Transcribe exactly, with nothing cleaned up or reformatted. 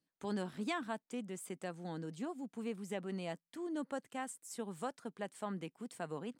Pour ne rien rater de C'est à vous en audio, vous pouvez vous abonner à tous nos podcasts sur votre plateforme d'écoute favorite